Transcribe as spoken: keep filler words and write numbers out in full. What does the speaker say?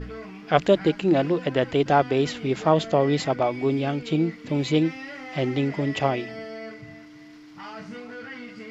After taking a look at the database, we found stories about Owyang Chi, Tsung Yeh, and Lee Khoon Choy.